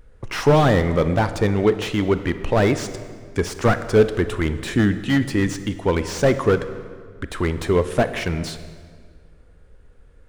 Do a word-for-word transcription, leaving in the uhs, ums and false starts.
trying than that in which he would be placed, distracted between two duties equally sacred, between two affections.